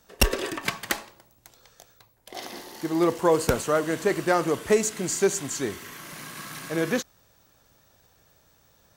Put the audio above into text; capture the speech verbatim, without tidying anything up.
Give it a little process, right? We're going to take it down to a paste consistency. And in addition